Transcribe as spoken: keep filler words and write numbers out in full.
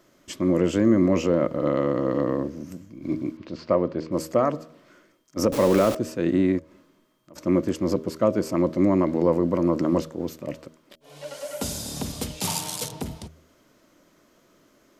В режимі може е, ставитись на старт, заправлятися і автоматично запускатись, саме тому вона була вибрана для морського старту.